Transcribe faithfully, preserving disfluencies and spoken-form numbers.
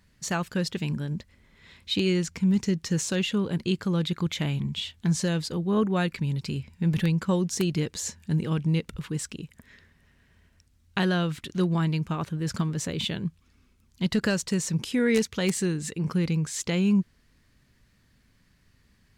south coast of England. She is committed to social and ecological change and serves a worldwide community in between cold sea dips and the odd nip of whiskey. I loved the winding path of this conversation. It took us to some curious places, including staying